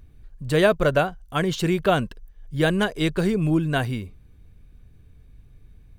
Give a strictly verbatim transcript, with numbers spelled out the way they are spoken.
जयाप्रदा आणि श्रीकांत यांना एकही मूल नाही.